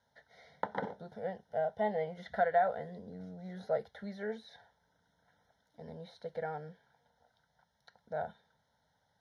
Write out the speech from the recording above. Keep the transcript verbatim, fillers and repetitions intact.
blueprint uh, pen, and then you just cut it out and you use like tweezers, and then you stick it on the